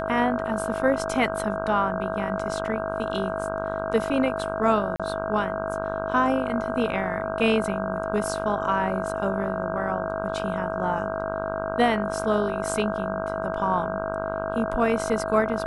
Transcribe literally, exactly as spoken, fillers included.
And as the first tints of dawn began to streak the east, the phoenix rose once, high into the air, gazing with wistful eyes over the world which he had loved. Then, slowly sinking to the palm, he poised his gorgeous